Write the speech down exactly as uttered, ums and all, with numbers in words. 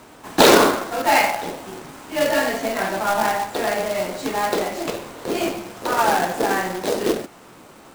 对不对？第二段的前两个八拍，再来一遍，去拉一遍，一、二、三、四。